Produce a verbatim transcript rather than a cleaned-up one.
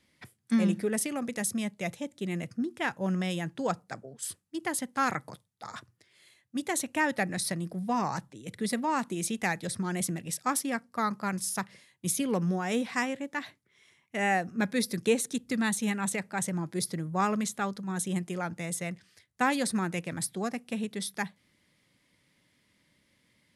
Mm. Eli kyllä silloin pitäisi miettiä, että hetkinen, että mikä on meidän tuottavuus, mitä se tarkoittaa. Mitä se käytännössä niin kuin vaatii? Että kyllä se vaatii sitä, että jos mä oon esimerkiksi asiakkaan kanssa, niin silloin mua ei häiritä. Mä pystyn keskittymään siihen asiakkaaseen, mä oon pystynyt valmistautumaan siihen tilanteeseen. Tai jos mä oon tekemässä tuotekehitystä,